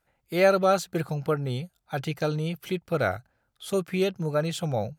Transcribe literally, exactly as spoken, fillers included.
एयारबास बिरखंफोरनि आथिखालनि फ्लीटफोरा स'भियेट मुगानि समाव